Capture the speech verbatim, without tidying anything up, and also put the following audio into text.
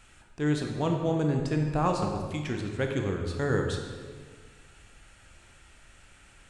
There isn't one woman in ten thousand with features as regular as hers.